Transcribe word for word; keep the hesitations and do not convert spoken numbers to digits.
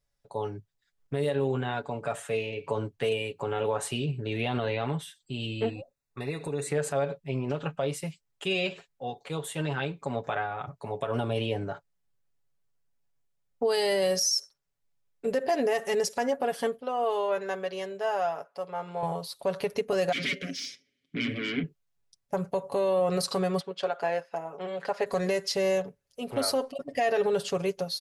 con media luna, con café, con té, con algo así, liviano, digamos, y Ujú. me dio curiosidad saber en otros países qué es o qué opciones hay como para, como para una merienda. Pues depende. En España, por ejemplo, en la merienda tomamos cualquier tipo de galletas. Ujú. Tampoco nos comemos mucho la cabeza. Un café con leche, Claro. incluso puede caer algunos churritos.